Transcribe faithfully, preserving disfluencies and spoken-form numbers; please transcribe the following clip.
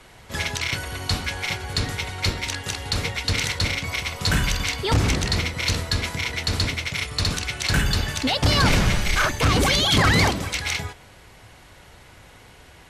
メテオお返し。